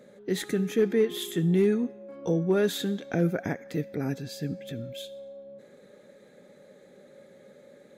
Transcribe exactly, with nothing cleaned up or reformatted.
This contributes to new or worsened overactive bladder symptoms.